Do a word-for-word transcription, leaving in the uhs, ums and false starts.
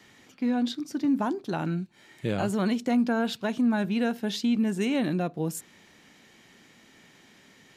Die gehören schon zu den Wandlern. Ja. Also und ich denke, da sprechen mal wieder verschiedene Seelen in der Brust.